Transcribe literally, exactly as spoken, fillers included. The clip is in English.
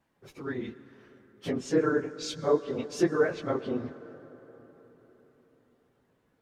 Three, considered smoking, cigarette smoking